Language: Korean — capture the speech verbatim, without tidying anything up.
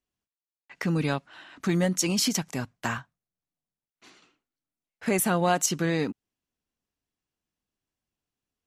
그 무렵 불면증이 시작되었다. 회사와 집을